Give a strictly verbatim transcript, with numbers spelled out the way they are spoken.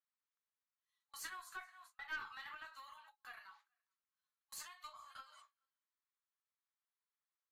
उसने उसका मैंने मैंने बोला दो रूम बुक करना, उसने दो